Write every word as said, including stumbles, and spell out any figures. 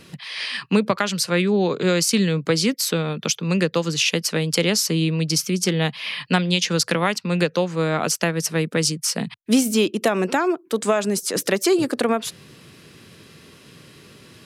Мы покажем свою э, сильную позицию, то, что мы готовы защищать свои интересы, и мы действительно, нам нечего скрывать, мы готовы отстаивать свои позиции. Везде, и там, и там. Тут важность стратегии, которую мы обсуждаем.